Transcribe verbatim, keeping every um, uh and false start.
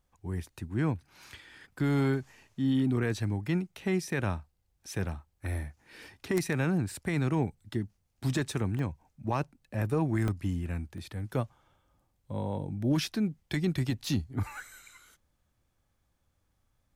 오에스티고요. 그 이 노래 제목인 케이세라 세라. 예. 케이세라는 스페인어로 이렇게 부제처럼요. Whatever will be라는 뜻이라. 그러니까 어, 무엇이든 되긴 되겠지.